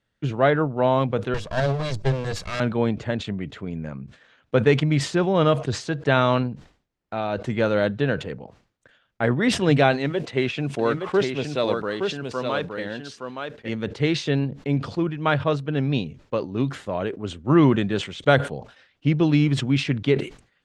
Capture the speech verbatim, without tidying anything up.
who's right or wrong, but there's always been this ongoing tension between them. But they can be civil enough to sit down uh, together at dinner table. I recently got an invitation for an a Christmas celebration, Christmas from, celebration my parents. from my parents. The invitation included my husband and me, but Luke thought it was rude and disrespectful. He believes we should get